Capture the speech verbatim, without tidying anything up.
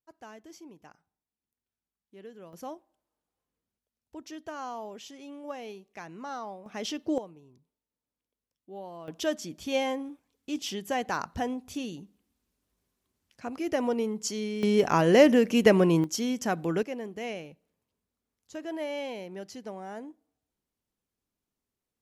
하다의 뜻입니다. 예를 들어서 不知道是因为感冒还是过敏我这几天一直在打喷嚏감기 때문인지 알레르기 때문인지 잘 모르겠는데 최근에 며칠 동안